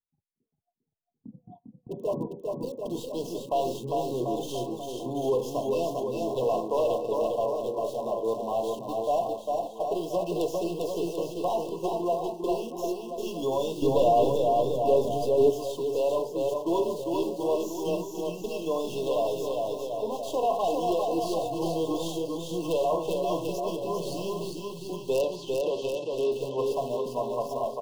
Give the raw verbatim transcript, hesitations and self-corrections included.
Dos principais números no orçamento, no relatório apresentado pelo governador Márcio Bittar, a previsão de receita seria de quatro vírgula três trilhões de reais e as despesas superam os dois vírgula cinco trilhões de reais. Como é que o senhor avalia esses números em geral, tendo em vista, inclusive, o déficit que a gente teve no orçamento do ano passado?